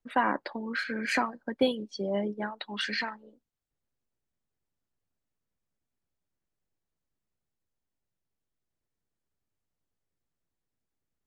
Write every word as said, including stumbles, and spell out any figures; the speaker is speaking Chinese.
无法同时上和电影节一样同时上映。